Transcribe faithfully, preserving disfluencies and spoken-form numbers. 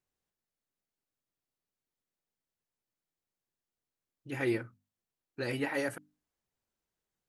دي حقيقة. لا، هي دي حقيقة.